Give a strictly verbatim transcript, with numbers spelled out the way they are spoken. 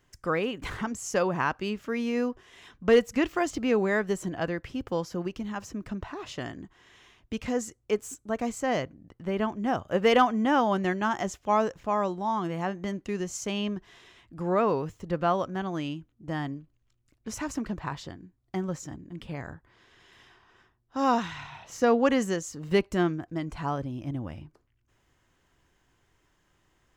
great. I'm so happy for you. But it's good for us to be aware of this in other people so we can have some compassion, because it's like I said, they don't know. If they don't know and they're not as far far along, they haven't been through the same growth developmentally, then just have some compassion and listen and care. Ah, so what is this victim mentality in a way?